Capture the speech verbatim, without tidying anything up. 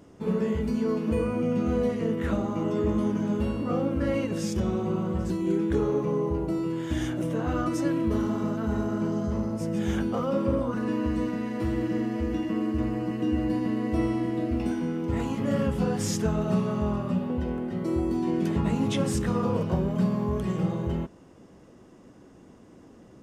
When your moon in a car on a road made of stars, and you go a thousand miles away, and you never stop, and you just go on.